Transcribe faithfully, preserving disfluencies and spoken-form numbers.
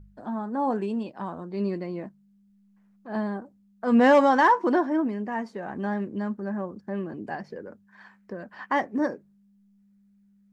哦，那我离你哦，我离你有点远。嗯呃，没有没有，南安普顿很有名的大学啊，南南安普顿很有很有名的大学的。对，哎，那